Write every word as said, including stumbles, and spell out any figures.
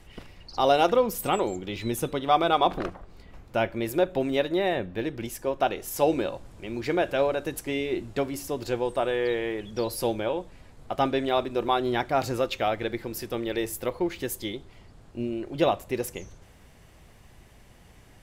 Ale na druhou stranu, když my se podíváme na mapu, tak my jsme poměrně byli blízko tady, sawmill. My můžeme teoreticky dovízt to dřevo tady do sawmill a tam by měla být normálně nějaká řezačka, kde bychom si to měli s trochou štěstí mm, udělat ty desky.